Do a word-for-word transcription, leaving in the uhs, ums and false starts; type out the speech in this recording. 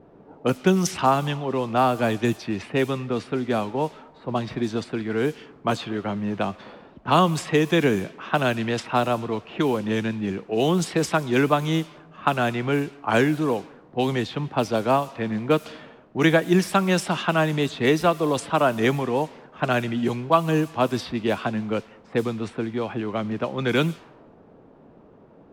어떤 사명으로 나아가야 될지 세 번 더 설교하고 소망 시리즈 설교를 마치려고 합니다. 다음 세대를 하나님의 사람으로 키워내는 일, 온 세상 열방이 하나님을 알도록 복음의 전파자가 되는 것, 우리가 일상에서 하나님의 제자들로 살아내므로 하나님이 영광을 받으시게 하는 것, 세 번 더 설교하려고 합니다. 오늘은